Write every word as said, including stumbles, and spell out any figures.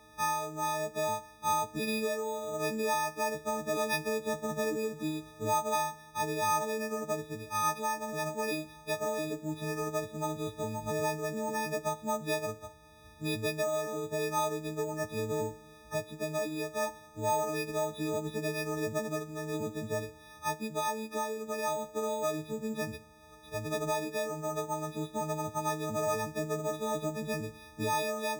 చూస్తున్న మన సమాజంలో సమాజం చూపించండి.